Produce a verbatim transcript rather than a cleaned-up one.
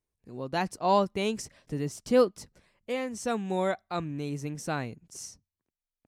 Well, that's all thanks to this tilt and some more amazing science.